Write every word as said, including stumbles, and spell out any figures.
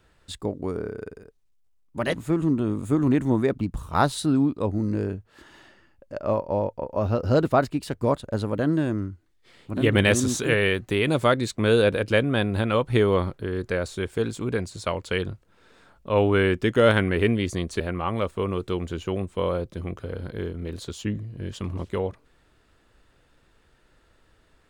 Skov, øh, hvordan følte hun det? Følte hun lidt, hun var ved at blive presset ud, og hun øh, og, og, og havde det faktisk ikke så godt? Altså, hvordan... Øh, hvordan Jamen altså, øh, det ender faktisk med, at, at landmanden, han ophæver øh, deres fælles uddannelsesaftale. Og øh, det gør han med henvisning til, at han mangler at få noget dokumentation for, at hun kan øh, melde sig syg, øh, som hun har gjort.